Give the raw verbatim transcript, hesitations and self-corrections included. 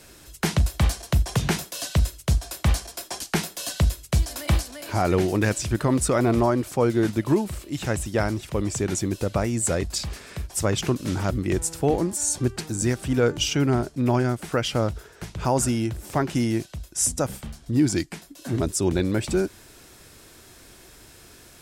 Hallo und herzlich willkommen zu einer neuen Folge The Groove. Ich heiße Jan, ich freue mich sehr, dass ihr mit dabei seid. Zwei Stunden haben wir jetzt vor uns mit sehr vieler schöner, neuer, fresher, housey, funky Stuff Music, wie man es so nennen möchte.